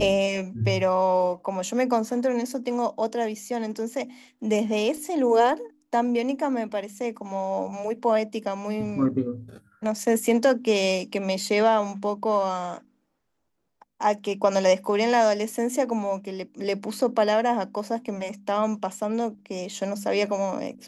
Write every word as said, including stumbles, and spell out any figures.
Eh, pero como yo me concentro en eso, tengo otra visión. Entonces, desde ese lugar tan biónica me parece como muy poética, muy, Muy bien. no sé, siento que, que me lleva un poco a, a que cuando la descubrí en la adolescencia, como que le, le puso palabras a cosas que me estaban pasando que yo no sabía cómo explicar.